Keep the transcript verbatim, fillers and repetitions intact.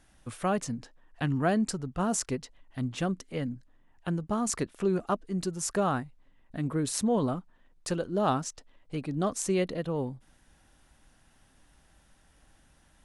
were frightened and ran to the basket and jumped in, and the basket flew up into the sky and grew smaller till at last he could not see it at all.